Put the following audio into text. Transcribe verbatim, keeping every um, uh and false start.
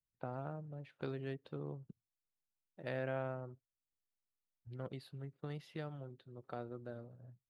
Tá, mas pelo jeito era. Não, isso não influencia muito no caso dela, né?